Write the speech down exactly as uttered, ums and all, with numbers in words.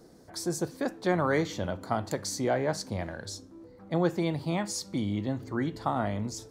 X is the fifth generation of Context C I S scanners, and with the enhanced speed and three times